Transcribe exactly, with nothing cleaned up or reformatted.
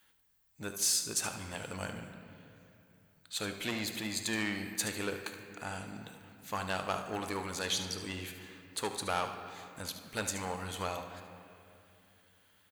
that's that's happening there at the moment. So please, please do take a look and find out about all of the organisations that we've talked about. There's plenty more as well.